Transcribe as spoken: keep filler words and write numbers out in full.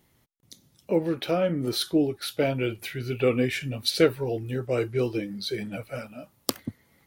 Over time, the school expanded through the donation of several nearby buildings in Havana.